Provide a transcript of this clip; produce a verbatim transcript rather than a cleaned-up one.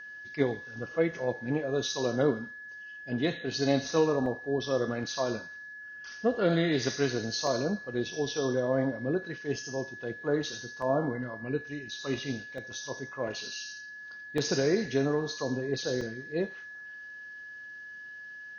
killed, and the fate of many others still unknown, and yet President Cyril Ramaphosa remains silent. Not only is the President silent, but is also allowing a military festival to take place at a time when our military is facing a catastrophic crisis. Yesterday, generals from the S A F